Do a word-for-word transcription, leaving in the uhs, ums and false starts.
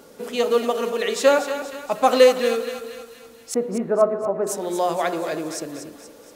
La prière de l'Maghrib ou l'Isha a parlé de cette hijra du prophète sallallahu alayhi wa sallam.